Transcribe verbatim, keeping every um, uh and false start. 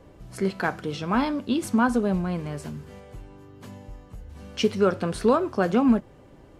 Слегка прижимаем и смазываем майонезом. Четвертым слоем кладем